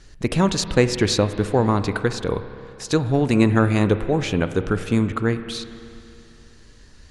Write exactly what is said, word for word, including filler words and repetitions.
The Countess placed herself before Monte Cristo, still holding in her hand a portion of the perfumed grapes.